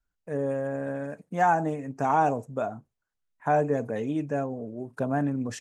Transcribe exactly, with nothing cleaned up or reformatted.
آه، يعني انت عارف بقى، حاجة بعيدة، وكمان المشكلة